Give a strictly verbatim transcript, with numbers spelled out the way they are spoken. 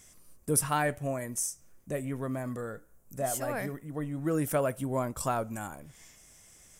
those high points that you remember that sure. like you, where you really felt like you were on cloud nine.